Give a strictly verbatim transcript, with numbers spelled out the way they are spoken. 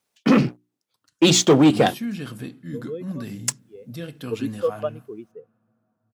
Easter weekend. Monsieur Gervais Hugues Ondey, directeur général.